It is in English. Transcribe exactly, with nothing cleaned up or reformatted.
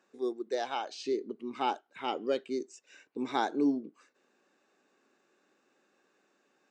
with that hot shit, with them hot, hot records, them hot new